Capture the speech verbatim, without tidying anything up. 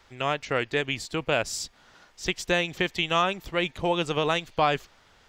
Nitro, Debbie Stupas, sixteen fifty-nine, three quarters of a length by